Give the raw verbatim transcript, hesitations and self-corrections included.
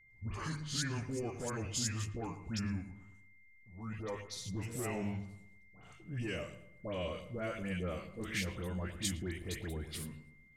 Season four, final season, part two, redux the film. Yeah, uh, that and uh, Oceanoko are my two big takeaways from